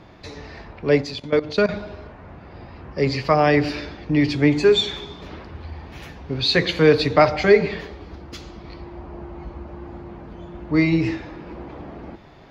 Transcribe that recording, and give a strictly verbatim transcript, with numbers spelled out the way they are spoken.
Latest motor, eighty-five newton meters, with a six thirty battery. We